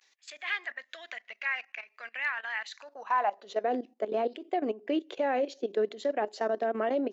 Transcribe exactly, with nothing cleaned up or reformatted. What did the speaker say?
see tähendab, et toodete käekäik on reaalajas kogu hääletuse vältel jälgitav ning kõik hea Eesti toidusõbrad saavad oma lemmik